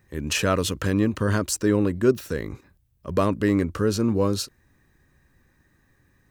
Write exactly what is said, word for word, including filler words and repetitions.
In Shadow's opinion, perhaps the only good thing about being in prison was